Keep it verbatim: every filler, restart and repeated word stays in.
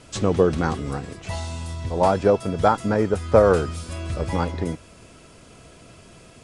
Snowbird Mountain Range. The lodge opened about May the third of nineteen